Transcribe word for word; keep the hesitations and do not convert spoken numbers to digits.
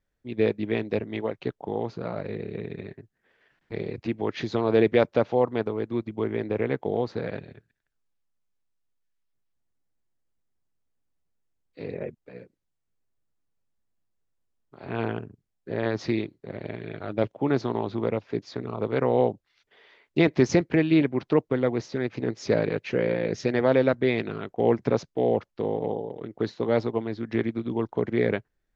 idea di vendermi qualche cosa e, e tipo ci sono delle piattaforme dove tu ti puoi vendere le cose e, e- eh, eh, sì, eh, ad alcune sono super affezionato, però niente, sempre lì purtroppo è la questione finanziaria, cioè se ne vale la pena col trasporto, in questo caso come hai suggerito tu col corriere